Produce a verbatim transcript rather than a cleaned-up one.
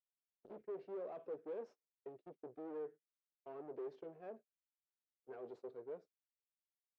keep your heel up like this and keep the beater on the bass drum head. Now it just looks like this.